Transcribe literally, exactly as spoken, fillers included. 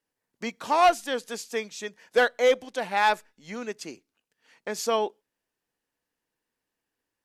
Because there's distinction, they're able to have unity. And so